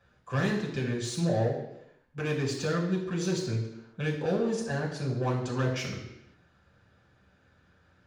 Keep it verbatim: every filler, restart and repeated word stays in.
Granted, it is small, but it is terribly persistent and it always acts in one direction.